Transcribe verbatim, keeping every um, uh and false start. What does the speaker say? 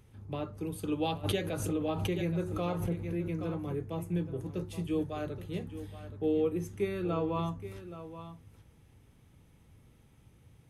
बात करूं स्लोवाकिया का, स्लोवाकिया के अंदर कार फैक्ट्री के अंदर हमारे पास में बहुत अच्छी जॉब आ रखी है। और इसके अलावा